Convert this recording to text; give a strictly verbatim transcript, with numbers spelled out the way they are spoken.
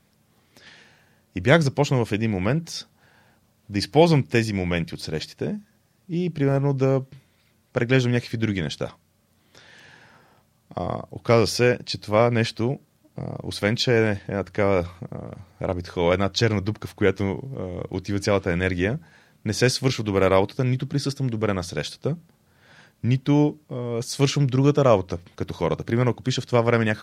И бях започнал в един момент да използвам тези моменти от срещите и примерно да преглеждам някакви други неща. А, оказа се, че това нещо, а, освен че е една такава а, rabbit hole, една черна дупка, в която а, отива цялата енергия, не се свършва добре работата, нито присъствам добре на срещата, нито а, свършвам другата работа като хората. Примерно, ако пиша в това време някакъв